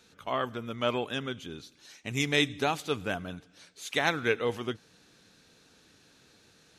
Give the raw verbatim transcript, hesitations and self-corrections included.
carved in the metal images. And he made dust of them and scattered it over the